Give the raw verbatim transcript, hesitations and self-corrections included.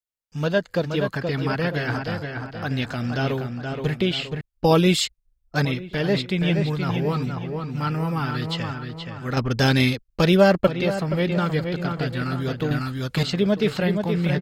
મદદ કરતી વખતે માર્યા ગયા હતા. અન્ય કામદારો બ્રિટિશ, પોલિશ અને પેલેસ્ટિનિયન મૂળના હોવાનું માનવામાં આવે છે. વડાપ્રધાને પરિવાર પ્રત્યે સંવેદના વ્યક્ત કરતા જણાવ્યું હતું કે શ્રીમતી ફ્રેન્કોનની